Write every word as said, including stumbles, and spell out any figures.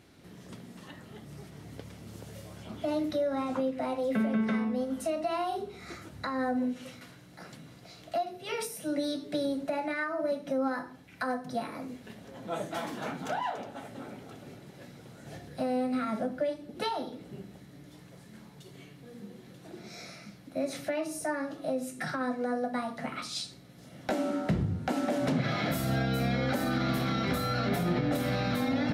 Thank you, everybody, for coming today. Um, if you're sleepy, then I'll wake you up again. And have a great day. This first song is called Lullaby Crash.